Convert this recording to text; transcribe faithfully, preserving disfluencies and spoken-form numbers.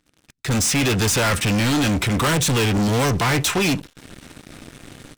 conceded this afternoon and congratulated Moore by tweet